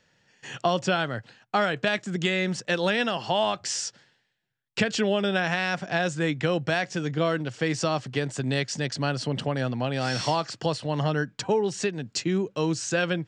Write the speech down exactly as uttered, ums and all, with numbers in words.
All timer. All right, back to the games. Atlanta Hawks catching one and a half as they go back to the Garden to face off against the Knicks. Knicks minus one twenty on the money line. Hawks plus one hundred. Total sitting at two oh seven.